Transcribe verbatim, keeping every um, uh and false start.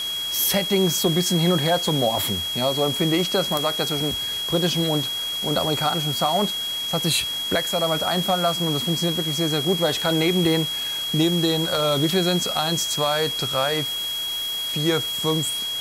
Settings so ein bisschen hin und her zu morphen. Ja, so empfinde ich das. Man sagt ja zwischen britischem und, und amerikanischem Sound. Das hat sich Blackstar damals einfallen lassen und das funktioniert wirklich sehr, sehr gut, weil ich kann neben den, neben den äh, wie viel sind es? Eins, zwei, drei, vier, fünf,